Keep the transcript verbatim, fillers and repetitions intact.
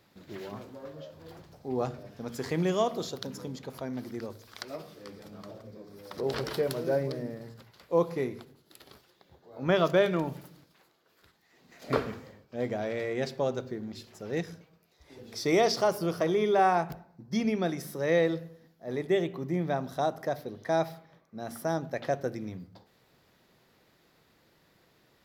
וואה, אתם מצליחים לראות או שאתם צריכים משקפיים מגדילות? ברוך השם, עדיין... אוקיי. אומר רבנו... רגע, יש פה עוד דפים, מישהו צריך? כשיש חס וחלילה דינים על ישראל, על ידי ריקודים והמחאת כף אל כף, נעשה המתקת הדינים.